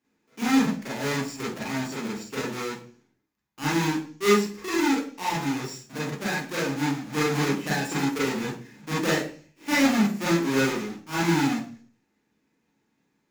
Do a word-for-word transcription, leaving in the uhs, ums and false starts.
Guys, to answer the schedule. I mean, it's pretty obvious that the fact that we were really cast in favor with that heavy front loading. I mean,